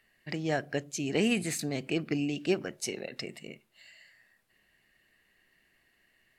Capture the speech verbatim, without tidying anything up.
हड़िया कच्ची रही जिसमें के बिल्ली के बच्चे बैठे थे।